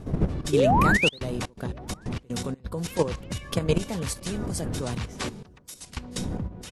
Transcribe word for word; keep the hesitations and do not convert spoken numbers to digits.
y el encanto de la época, pero con el confort que ameritan los tiempos actuales.